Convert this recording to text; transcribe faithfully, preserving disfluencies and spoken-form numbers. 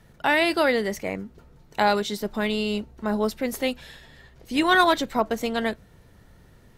I got rid of this game, uh, which is the pony, my horse prince thing. If you want to watch a proper thing on it,